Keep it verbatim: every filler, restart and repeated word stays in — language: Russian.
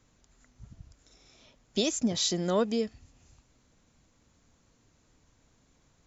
песня шиноби